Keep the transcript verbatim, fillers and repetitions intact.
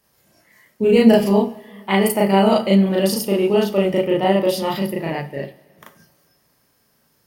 William Dafoe ha destacado en numerosas películas por interpretar a personajes de carácter.